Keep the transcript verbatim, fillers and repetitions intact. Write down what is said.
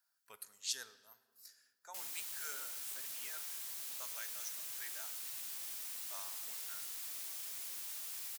pătrunjel, da? Ca un mic fermier, mutat la etajul al treilea, la un